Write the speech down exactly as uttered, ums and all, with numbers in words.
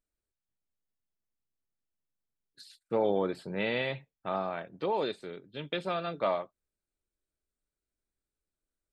そうですね。はい。どうです順平さんはなんか、